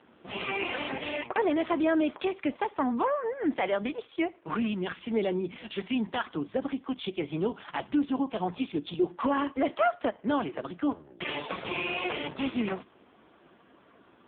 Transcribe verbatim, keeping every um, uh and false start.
Oh là là, Fabien, mais qu'est-ce que ça sent bon, mmh, ça a l'air délicieux. Oui, merci Mélanie. Je fais une tarte aux abricots de chez Casino à deux euros quarante-six le kilo. Quoi? La tarte? Non, les abricots. Casino.